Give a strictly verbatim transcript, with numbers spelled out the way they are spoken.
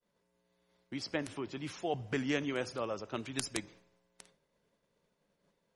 We spend virtually four billion U S dollars, a country this big.